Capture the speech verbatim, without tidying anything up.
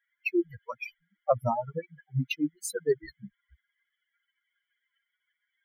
obyčejně plaští a zároveň neobyčejně sebevědomí.